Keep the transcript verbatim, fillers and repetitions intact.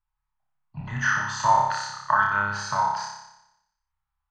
Neutral salts are the salts